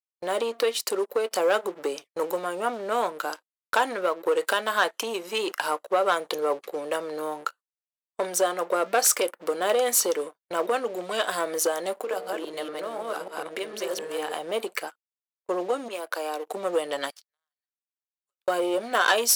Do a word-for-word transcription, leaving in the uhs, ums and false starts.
Abaana abato eki turikweta rugibe nigumanywa munonga kandi nibagworekana aha tiivi ahakuba abantu nibagukunda munonga. Omuzaano gwa basketball nari ensero nagwo ni gumwe aha mizaano ekuragaine munonga aha by'emizaano bya America kuruga omu myaka ya rukumi rwenda na kinaana. Gutwariremu na ice